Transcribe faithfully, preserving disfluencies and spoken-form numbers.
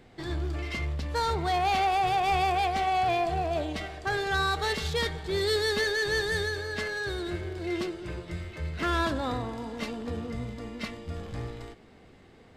The way a lover should do. How long